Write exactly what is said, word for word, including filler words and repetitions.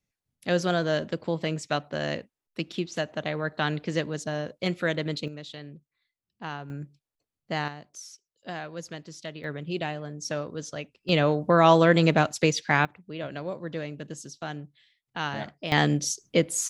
It was one of the the cool things about the the CubeSat that I worked on, 'cause it was a infrared imaging mission, um, that, uh, was meant to study urban heat islands, so it was like, you know, we're all learning about spacecraft, we don't know what we're doing, but this is fun, uh, Yeah. and it's